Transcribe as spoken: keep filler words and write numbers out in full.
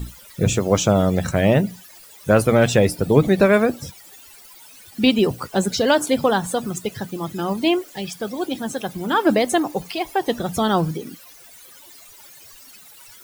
היושב ראש המכהן, ואז זאת אומרת שההסתדרות מתערבת? בדיוק. אז כשלא הצליחו לאסוף מספיק חתימות מהעובדים, ההסתדרות נכנסת לתמונה ובעצם עוקפת את רצון העובדים.